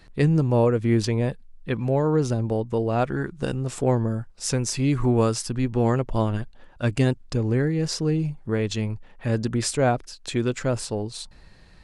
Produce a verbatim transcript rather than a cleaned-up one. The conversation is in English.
In the mode of using it, it more resembled the latter than the former, since he who was to be borne upon it, again deliriously raging, had to be strapped to the trestles.